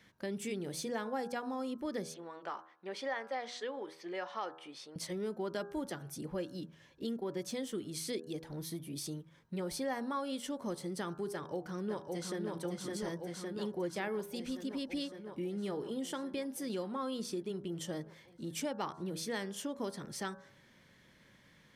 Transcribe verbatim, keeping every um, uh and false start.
根据纽西兰外交贸易部的新闻稿，纽西兰在十五、十六号举行成员国的部长级会议，英国的签署仪式也同时举行。纽西兰贸易出口成长部长欧康诺在声明中指称，英国加入 C P T P P 与纽英双边自由贸易协定并存，以确保纽西兰出口厂商